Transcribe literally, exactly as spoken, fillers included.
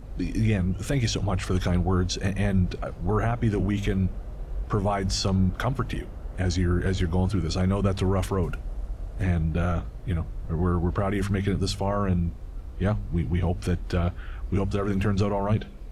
again, thank you so much for the kind words, and, and we're happy that we can provide some comfort to you as you're as you're going through this. I know that's a rough road, and uh, you know, we're we're proud of you for making it this far, and yeah, we we hope that uh, we hope that everything turns out all right.